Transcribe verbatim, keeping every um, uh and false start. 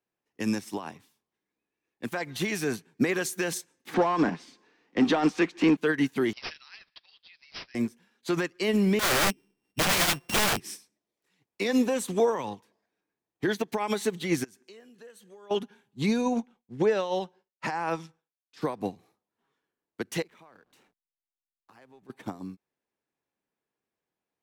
in this life. In fact, Jesus made us this promise in John sixteen thirty-three. He said, I have told you these things so that in me you may have peace. In this world, here's the promise of Jesus. In this world, you will have trouble. But take heart. I have overcome